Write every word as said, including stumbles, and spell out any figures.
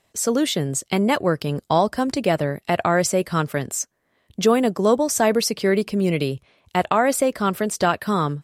solutions, and networking all come together at R S A Conference. Join a global cybersecurity community at r s a conference dot com